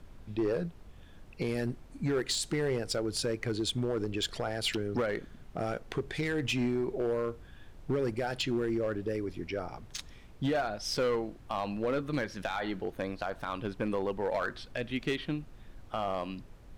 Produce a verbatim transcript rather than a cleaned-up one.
did, and your experience, I would say, because it's more than just classroom, right, uh, prepared you or really got you where you are today with your job? Yeah, so um, one of the most valuable things I've found has been the liberal arts education. Um,